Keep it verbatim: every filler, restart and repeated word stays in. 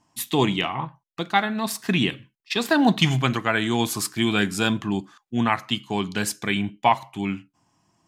istoria pe care ne-o scriem. Și ăsta e motivul pentru care eu o să scriu, de exemplu, un articol despre impactul